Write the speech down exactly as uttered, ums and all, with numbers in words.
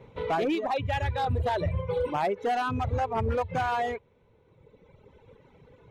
यही भाईचारा का मिसाल है। भाईचारा मतलब हम लोग का एक